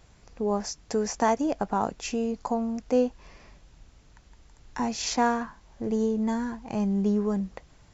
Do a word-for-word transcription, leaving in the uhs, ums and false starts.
was to study about Chee Kong Tet Aisyah Lyana and Lee Wen